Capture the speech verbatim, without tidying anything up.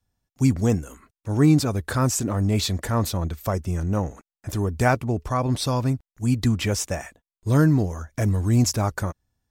We win them. Marines are the constant our nation counts on to fight the unknown. And through adaptable problem solving, we do just that. Learn more at marines dot com.